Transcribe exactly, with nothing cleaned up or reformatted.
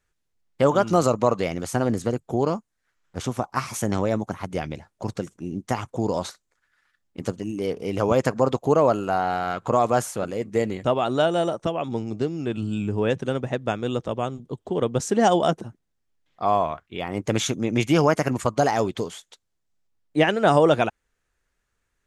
هي وجهات امم. نظر برضه يعني، بس انا بالنسبه لي الكوره بشوفها احسن هوايه ممكن حد يعملها، كره ال... انت بتاع الكوره اصلا. انت بت... ال- هوايتك برضه كوره ولا قراءه بس ولا ايه الدنيا؟ طبعا، لا لا لا، طبعا من ضمن الهوايات اللي انا بحب اعملها طبعا الكوره، بس ليها اوقاتها. اه يعني انت مش م- مش دي هوايتك المفضله قوي تقصد؟ يعني انا هقول لك على